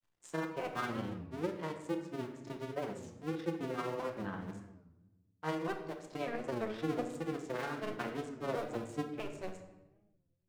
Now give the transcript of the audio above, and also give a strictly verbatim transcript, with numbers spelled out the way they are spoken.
Okay, honey, you've had six weeks to do this. You should be all organized. I looked upstairs and there she was sitting surrounded by these clothes and suitcases.